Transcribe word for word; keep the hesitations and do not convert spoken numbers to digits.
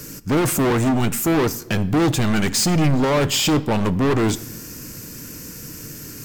Therefore he went forth and built him an exceeding large ship on the borders